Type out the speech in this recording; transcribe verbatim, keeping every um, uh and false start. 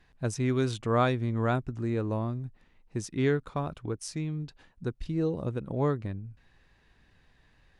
As he was driving rapidly along, his ear caught what seemed the peal of an organ.